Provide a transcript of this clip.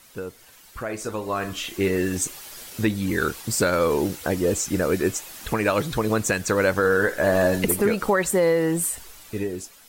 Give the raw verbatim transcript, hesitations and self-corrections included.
the price of a lunch is the year. So I guess, you know, it, it's twenty dollars and twenty-one cents or whatever. And it's three go- courses. It is.